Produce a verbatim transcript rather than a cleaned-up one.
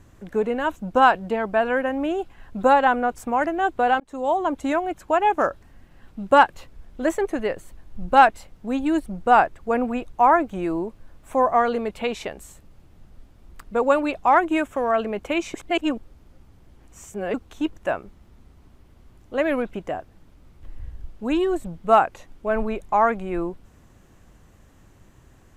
good enough, but they're better than me, but I'm not smart enough, but I'm too old, I'm too young, it's whatever. But, listen to this, but, we use but when we argue for our limitations. But when we argue for our limitations, you keep them. Let me repeat that. We use but when we argue